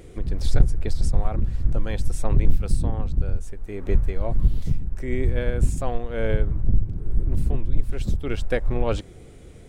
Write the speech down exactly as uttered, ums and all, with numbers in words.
muito interessantes. Aqui a Estação Arme, também a Estação de Infrações da C T B T O, que uh, são, uh, no fundo, infraestruturas tecnológicas